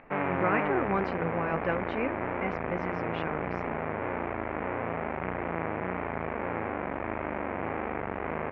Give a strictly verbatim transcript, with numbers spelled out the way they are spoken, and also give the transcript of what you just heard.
You write her once in a while, don't you? Asked Missus O'Shaughnessy.